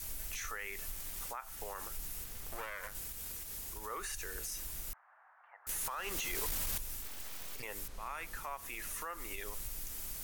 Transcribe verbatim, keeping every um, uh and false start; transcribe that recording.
trade platform where roasters can find you and buy coffee from you